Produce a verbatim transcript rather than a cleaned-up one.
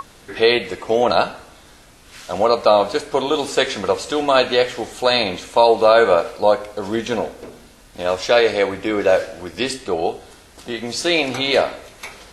prepared the corner, and what I've done, I've just put a little section, but I've still made the actual flange fold over like original. Now I'll show you how we do it with this door. You can see in here,